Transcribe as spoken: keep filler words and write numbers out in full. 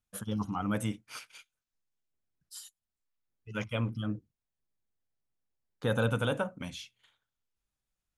في معلوماتي. كده كام كام؟ كده تلاتة تلاتة ماشي.